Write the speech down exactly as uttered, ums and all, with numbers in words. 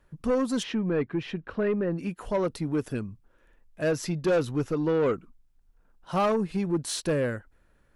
Suppose a shoemaker should claim an equality with him, as he does with a lord. How he would stare!